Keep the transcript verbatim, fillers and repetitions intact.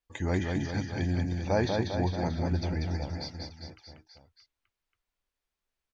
Evacuation has been in place of more than military attacks.